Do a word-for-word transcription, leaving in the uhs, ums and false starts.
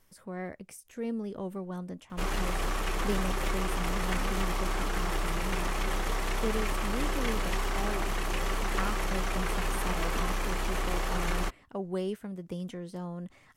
who are extremely overwhelmed and traumatized being experienced and not being able to act. It is usually the fallout after things have settled, after people are away from the danger zone,